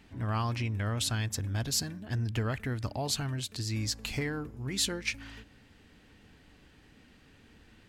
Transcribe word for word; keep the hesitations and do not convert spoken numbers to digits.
Neurology, Neuroscience, and Medicine, and the Director of the Alzheimer's Disease Care Research.